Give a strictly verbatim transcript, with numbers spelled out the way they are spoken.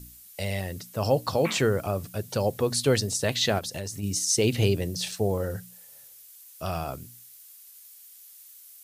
and the whole culture of adult bookstores and sex shops as these safe havens for um,